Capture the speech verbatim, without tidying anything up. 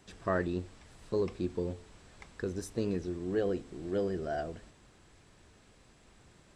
party full of people because this thing is really, really loud.